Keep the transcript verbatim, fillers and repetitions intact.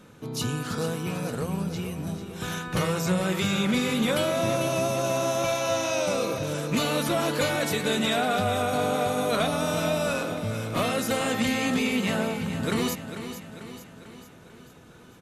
Тихая родина, позови меня на закате дня, позови меня, грусть.